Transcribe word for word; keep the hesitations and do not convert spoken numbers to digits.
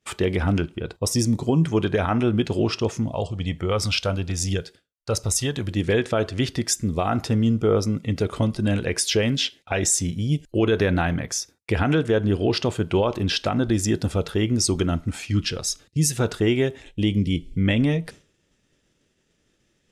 auf der gehandelt wird. Aus diesem Grund wurde der Handel mit Rohstoffen auch über die Börsen standardisiert. Das passiert über die weltweit wichtigsten Warenterminbörsen Intercontinental Exchange, I C E oder der NYMEX. Gehandelt werden die Rohstoffe dort in standardisierten Verträgen, sogenannten Futures. Diese Verträge legen die Menge